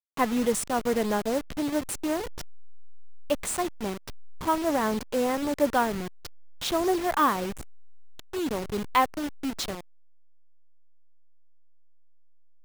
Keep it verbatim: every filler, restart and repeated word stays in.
Have you discovered another kindred spirit? Excitement hung around Anne like a garment, shone in her eyes, kindled in every feature.